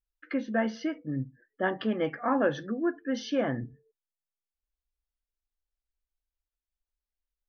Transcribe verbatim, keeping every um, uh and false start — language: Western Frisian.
Efkes by sitten, dan kin ik alles goed besjen.